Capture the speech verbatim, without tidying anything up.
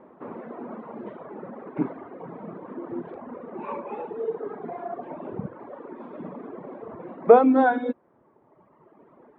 فمن